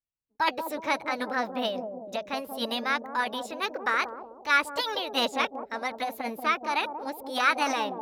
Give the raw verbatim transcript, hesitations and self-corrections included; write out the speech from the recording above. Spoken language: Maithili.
बड्ड सुखद अनुभव भेल जखन सिनेमाक ऑडिशनक बाद कास्टिंग निर्देशक हमर प्रशंसा करैत मुस्किया देलनि।